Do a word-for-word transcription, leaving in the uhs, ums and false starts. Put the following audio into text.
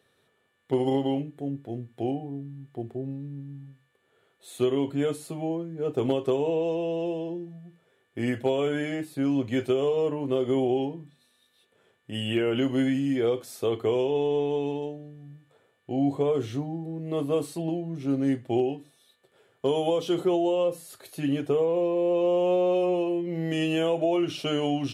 Пум-пум-пум-пум-пум-пум. С рук я свой отмотал и повесил гитару на гвоздь. Я любви аксакал, ухожу на заслуженный пост. Ваших ласк тенета меня больше уж